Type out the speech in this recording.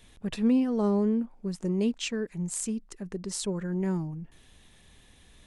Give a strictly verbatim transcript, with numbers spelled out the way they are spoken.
but to me alone was the nature and seat of the disorder known.